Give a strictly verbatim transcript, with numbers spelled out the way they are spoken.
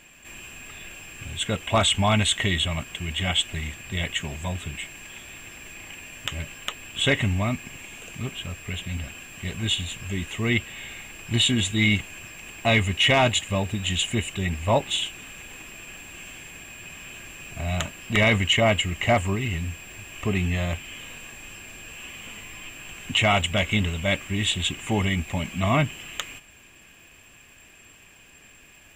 It's got plus minus keys on it to adjust the, the actual voltage. Okay. Second one, oops, I've pressed enter. Yeah, this is V three. This is the overcharged voltage is fifteen volts. Uh, the overcharge recovery in putting uh, charge back into the batteries is at fourteen point nine.